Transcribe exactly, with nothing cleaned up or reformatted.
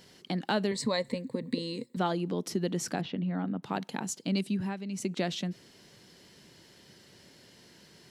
and others who I think would be valuable to the discussion here on the podcast. And if you have any suggestions,